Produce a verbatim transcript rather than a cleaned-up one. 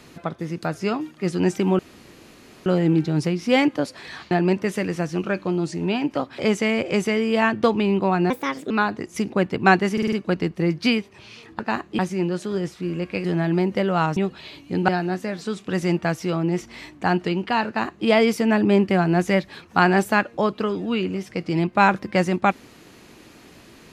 participación, que es un estímulo de un millón seiscientos mil. Finalmente se les hace un reconocimiento. Ese, ese día domingo van a estar más de, cincuenta, más de cincuenta y tres G I T acá haciendo su desfile, que adicionalmente lo hacen, y van a hacer sus presentaciones tanto en carga, y adicionalmente van a hacer, van a estar otros Willys que tienen parte, que hacen parte